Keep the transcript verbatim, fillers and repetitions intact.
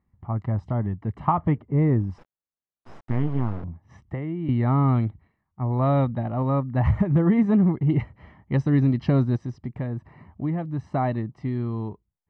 podcast started. The topic is stay young. Stay young. I love that. I love that. The reason we, I guess the reason we chose this is because we have decided to